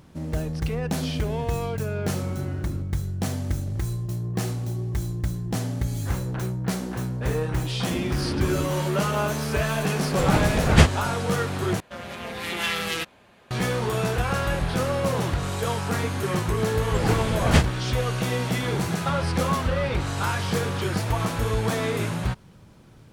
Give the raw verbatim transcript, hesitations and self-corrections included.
Nights get shorter. And she's still not satisfied. I work for do what I'm told. Don't break the rules or she'll give you a scolding. I should just walk away.